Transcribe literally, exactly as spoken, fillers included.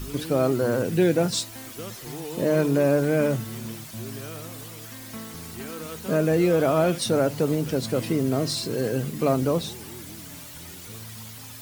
som ska dödas eller eller göra allt så att de inte ska finnas bland oss.